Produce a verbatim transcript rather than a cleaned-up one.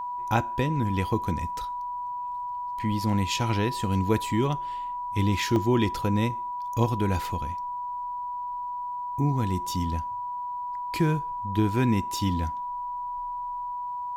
à peine les reconnaître. Puis on les chargeait sur une voiture et les chevaux les traînaient hors de la forêt. Où allaient-ils ? Que devenaient-ils ?